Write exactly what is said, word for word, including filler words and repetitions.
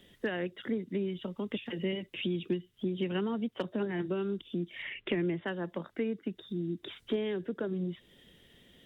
avec toutes les, les chansons que je faisais. Puis je me suis dit, j'ai vraiment envie de sortir un album qui, qui a un message à porter, tu sais, qui, qui se tient un peu comme une